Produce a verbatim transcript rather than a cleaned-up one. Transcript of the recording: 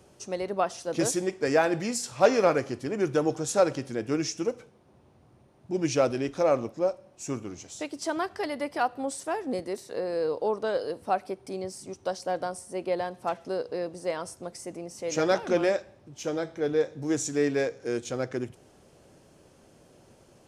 görüşmeleri başladı. Kesinlikle. Yani biz hayır hareketini bir demokrasi hareketine dönüştürüp bu mücadeleyi kararlılıkla sürdüreceğiz. Peki Çanakkale'deki atmosfer nedir? Ee, orada fark ettiğiniz, yurttaşlardan size gelen farklı, e, bize yansıtmak istediğiniz şeyler Çanakkale, var mı? Çanakkale bu vesileyle e, Çanakkale